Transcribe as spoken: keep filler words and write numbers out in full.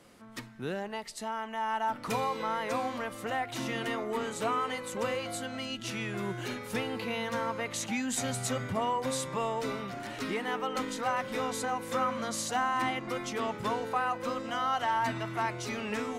The next time that I caught my own reflection, it was on its way to meet you, thinking of excuses to postpone. You never looked like yourself from the side, but your profile could not hide the fact you knew